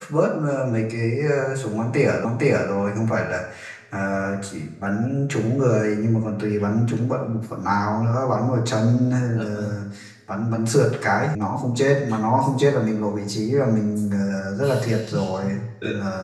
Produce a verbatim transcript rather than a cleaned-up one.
Bớt ờ, mấy cái ờ, súng bắn tỉa bắn tỉa rồi, không phải là ờ, chỉ bắn trúng người, nhưng mà còn tùy bắn trúng bận một phần nào nữa, bắn vào chân hay là bắn bắn sượt cái nó không chết, mà nó không chết là mình lộ vị trí và mình ờ, rất là thiệt rồi. Nên là